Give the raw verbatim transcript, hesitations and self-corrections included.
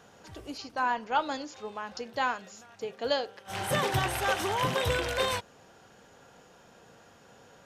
to Ishita and Raman's romantic dance. Take a look.